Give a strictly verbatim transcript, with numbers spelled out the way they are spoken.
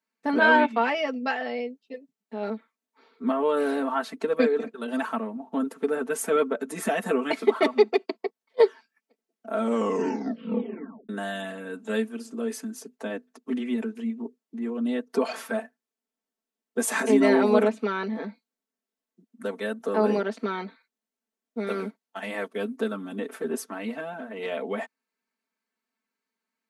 أنا أعرف أوي. أعيّط بقى يعني كده، آه. ما هو عشان كده بقى يقول لك الأغاني حرام، هو أنتم كده ده السبب بقى، دي ساعتها الأغنية بتبقى حرام. آه. أنا Driver's License بتاعة أوليفيا رودريجو، دي أغنية تحفة، بس إيه حزينة ده؟ أنا أول مرة over. أسمع عنها، ده بجد أول والله. مرة أسمع عنها. طب إمم. اسمعيها بجد لما نقفل، اسمعيها، هي وهم